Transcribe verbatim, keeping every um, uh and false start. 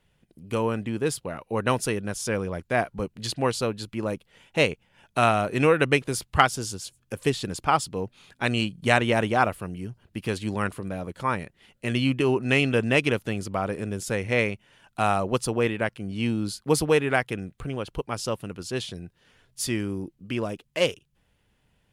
go and do this route, or don't say it necessarily like that, but just more so just be like, hey, uh, in order to make this process as efficient as possible, I need yada, yada, yada from you because you learned from the other client. And then you do name the negative things about it and then say, hey, uh, what's a way that I can use, what's a way that I can pretty much put myself in a position to be like, hey,